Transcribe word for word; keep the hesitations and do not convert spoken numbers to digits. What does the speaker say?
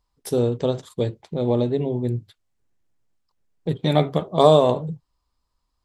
ثلاث اخوات، ولدين وبنت. اتنين اكبر اه.